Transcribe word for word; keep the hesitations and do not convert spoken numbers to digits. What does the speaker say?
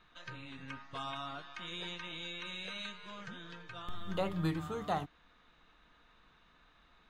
That beautiful time